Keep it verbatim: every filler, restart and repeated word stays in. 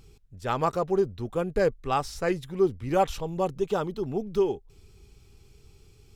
জামাকাপড়ের দোকানটায় প্লাস সাইজগুলোর বিরাট সম্ভার দেখে আমি তো মুগ্ধ!